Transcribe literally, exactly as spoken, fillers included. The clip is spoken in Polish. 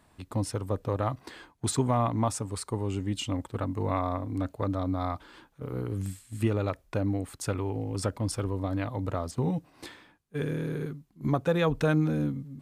i konserwatora usuwa masę woskowo-żywiczną, która była nakładana wiele lat temu w celu zakonserwowania obrazu. Materiał ten